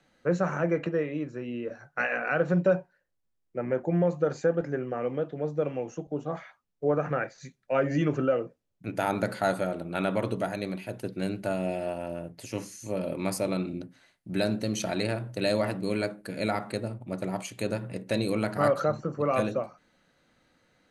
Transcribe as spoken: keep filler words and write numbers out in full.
بس حاجه كده ايه زي ع- عارف انت لما يكون مصدر ثابت للمعلومات ومصدر موثوق وصح، هو ده احنا عايزين عايزينه في الاغلب. انت عندك حاجة فعلا. انا برضو بعاني من حتة ان انت تشوف مثلا بلان تمشي عليها، تلاقي واحد بيقول لك العب كده وما تلعبش كده، التاني يقول لك اه، عكس، خفف والعب التالت. صح.